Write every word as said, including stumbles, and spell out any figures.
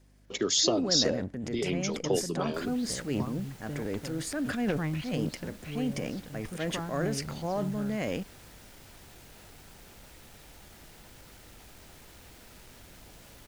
Your son Two women said, have been detained in Stockholm, Sweden, after they threw some kind of paint at a painting by French artist Claude Monet.